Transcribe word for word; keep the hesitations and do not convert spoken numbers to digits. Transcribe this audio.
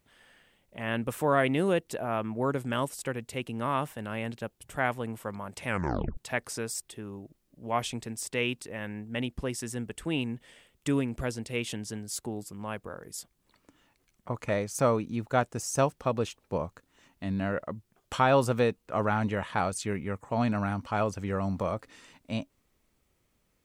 And before I knew it, um, word of mouth started taking off, and I ended up traveling from Montana, Texas, to Washington State, and many places in between, doing presentations in schools and libraries. Okay, so you've got this self-published book, and there are piles of it around your house. You're you're crawling around piles of your own book. And